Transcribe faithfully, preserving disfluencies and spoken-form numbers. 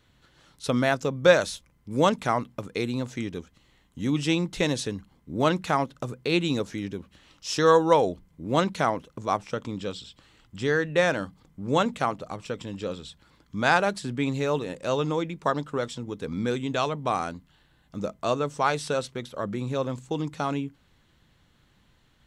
Samantha Best, one count of aiding a fugitive. Eugene Tennyson, one count of aiding a fugitive. Cheryl Rowe, one count of obstructing justice. Jared Danner, one count of obstruction of justice. Maddox is being held in Illinois Department of Corrections with a million dollar bond, and the other five suspects are being held in Fulton County